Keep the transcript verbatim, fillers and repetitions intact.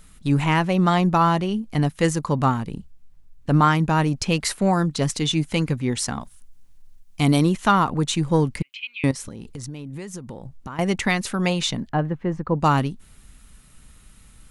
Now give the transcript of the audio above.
You have a mind-body and a physical body. The mind-body takes form just as you think of yourself. And any thought which you hold continuously is made visible by the transformation of the physical body